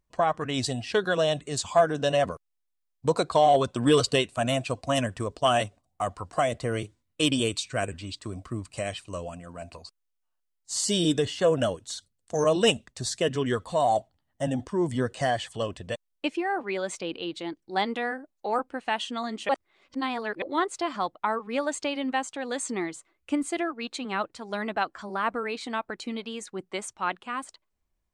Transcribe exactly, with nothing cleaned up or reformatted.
properties in Sugar Land is harder than ever. Book a call with the Real Estate Financial Planner to apply our proprietary eighty-eight strategies to improve cash flow on your rentals. See the show notes for a link to schedule your call and improve your cash flow today. If you're a real estate agent, lender, or professional insurer, NyAlert wants to help our real estate investor listeners. Consider reaching out to learn about collaboration opportunities with this podcast.